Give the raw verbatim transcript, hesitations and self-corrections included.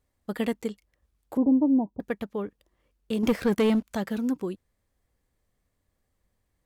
അപകടത്തിൽ കുടുംബം നഷ്ടപ്പെട്ടപ്പോൾ എന്റെ ഹൃദയം തകർന്നുപോയി.